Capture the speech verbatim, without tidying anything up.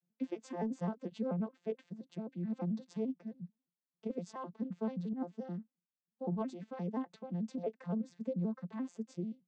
If it turns out that you are not fit for the job you have undertaken, give it up and find another, or modify that one until it comes within your capacity.